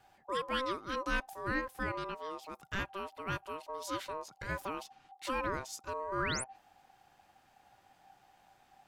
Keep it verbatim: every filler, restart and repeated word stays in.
We bring you in-depth, long-form interviews with actors, directors, musicians, authors, journalists, and more.